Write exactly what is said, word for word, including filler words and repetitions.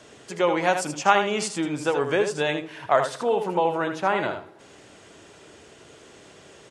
ago, we had some Chinese students that were visiting our school from over in China.